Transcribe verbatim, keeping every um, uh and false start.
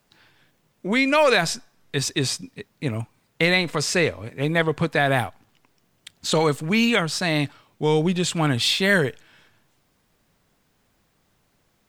We know that's, it's, it's, you know, it ain't for sale. They never put that out. So if we are saying, well, we just want to share it,